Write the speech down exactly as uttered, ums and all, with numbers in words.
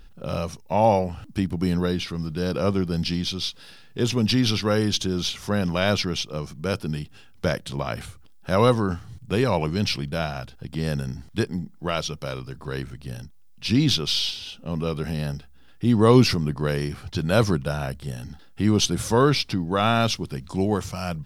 of all people being raised from the dead other than Jesus is when Jesus raised his friend Lazarus of Bethany back to life. However, they all eventually died again and didn't rise up out of their grave again. Jesus, on the other hand, he rose from the grave to never die again. He was the first to rise with a glorified